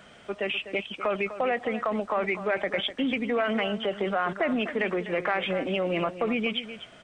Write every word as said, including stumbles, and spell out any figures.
też jakichkolwiek poleceń komukolwiek, była to jakaś indywidualna inicjatywa, pewnie któregoś z lekarzy, nie umiem odpowiedzieć.